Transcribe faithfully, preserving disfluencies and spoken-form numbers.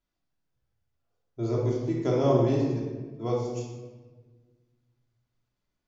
запусти канал вести двадцать четыре